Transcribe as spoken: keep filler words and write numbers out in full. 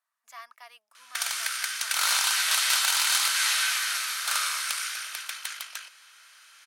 जानकारी गुमाएका छन्।